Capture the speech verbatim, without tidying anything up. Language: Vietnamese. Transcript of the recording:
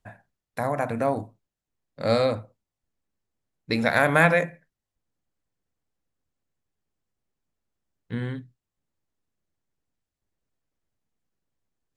Tao có đặt được đâu. Ờ, định dạng iMac đấy. Ừ.